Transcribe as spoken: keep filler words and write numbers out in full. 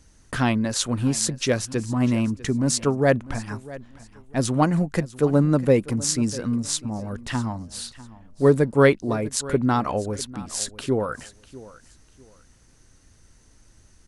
kindness when he suggested my name to Mister Redpath as one who could fill in the vacancies in the smaller towns, where the great lights could not always be secured.